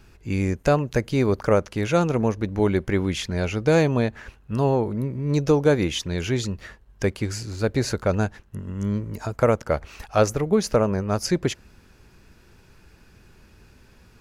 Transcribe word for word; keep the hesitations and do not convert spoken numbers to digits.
И там такие вот краткие жанры, может быть, более привычные, ожидаемые, но недолговечная жизнь таких записок, она коротка. А с другой стороны, на цыпочках